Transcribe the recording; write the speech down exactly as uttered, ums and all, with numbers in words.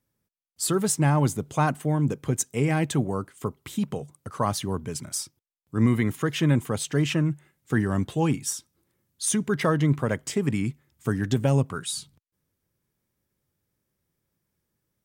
ServiceNow is the platform that puts A I to work for people across your business, removing friction and frustration for your employees, supercharging productivity for your developers,